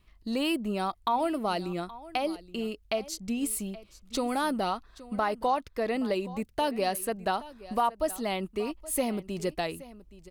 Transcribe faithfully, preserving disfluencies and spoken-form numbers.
ਲੇਹ ਦੀਆਂ ਆਉਣ ਵਾਲੀਆਂ L A H D C ਚੋਣਾਂ ਦਾ ਬਾਈਕਾਟ ਕਰਨ ਲਈ ਦਿੱਤਾ ਗਿਆ ਸੱਦਾ ਵਾਪਸ ਲੈਣ ਤੇ ਸਹਿਮਤੀ ਜਤਾਈ